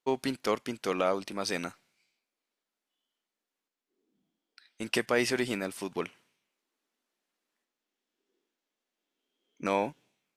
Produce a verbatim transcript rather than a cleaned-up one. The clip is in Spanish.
pintor pintó La Última Cena? ¿En qué país se origina el fútbol? No.